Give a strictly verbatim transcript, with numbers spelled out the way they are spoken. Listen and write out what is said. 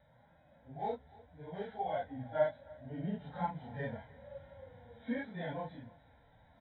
What the way forward is that we need to come together. Since they are not in